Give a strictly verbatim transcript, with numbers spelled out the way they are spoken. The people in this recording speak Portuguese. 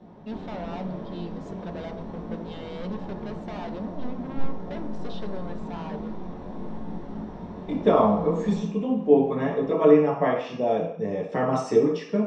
Tinha falado que você trabalhava em companhia aérea e foi para essa área. Eu não lembro como você chegou nessa área. Então, eu fiz de tudo um pouco, né? Eu trabalhei na parte da eh, farmacêutica,